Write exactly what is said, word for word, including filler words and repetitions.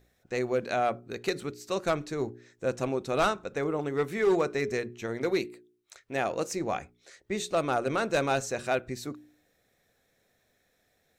They would, uh, the kids would still come to the Talmud Torah, but they would only review what they did during the week. Now, let's see why.